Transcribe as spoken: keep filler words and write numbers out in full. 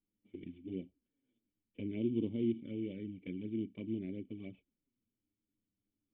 في الأسبوع. كان قلبه رهيف قوي يا عيني، كان لازم يطمن عليا كل عشرة.